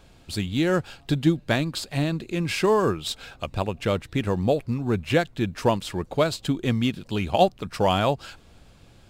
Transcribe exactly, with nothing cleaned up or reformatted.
a year to dupe banks and insurers. Appellate Judge Peter Moulton rejected Trump's request to immediately halt the trial,